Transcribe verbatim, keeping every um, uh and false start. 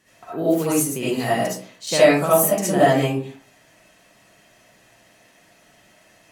All voices being heard, sharing cross-sector learning